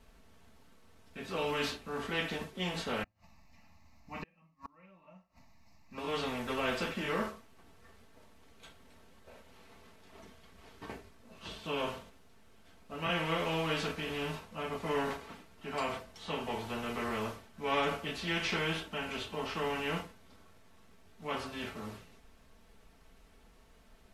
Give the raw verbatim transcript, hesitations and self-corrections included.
It's always reflecting inside. With the umbrella, loosening the lights up here. So, in my always opinion, I prefer to have softbox than umbrella. But it's your choice, I'm just showing you what's different.